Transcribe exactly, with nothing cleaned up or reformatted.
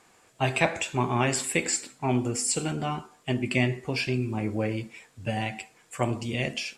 I kept my eyes fixed on the cylinder and began pushing my way back from the edge